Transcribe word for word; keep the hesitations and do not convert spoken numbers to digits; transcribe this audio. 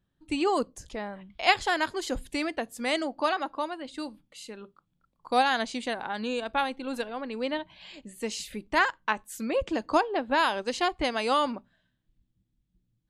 כן. איך שאנחנו שופטים את עצמנו, כל המקום הזה, שוב, של כל האנשים שאני, הפעם הייתי לוזר, היום אני ווינר, זה שפיטה עצמית לכל דבר. זה שאתם היום